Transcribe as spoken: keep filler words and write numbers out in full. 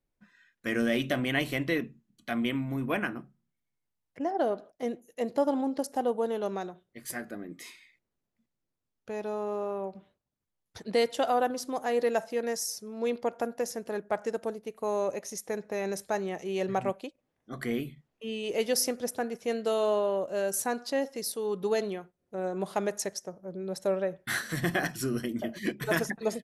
Pero de ahí también hay gente también muy buena, ¿no? Claro, en, en todo el mundo está lo bueno y lo malo, Exactamente. pero de hecho ahora mismo hay relaciones muy importantes entre el partido político existente en España y el Ujú. marroquí, Ok, y ellos siempre están diciendo eh, Sánchez y su dueño, eh, Mohamed sexto, eh, nuestro rey. su dueño. No sé, no sé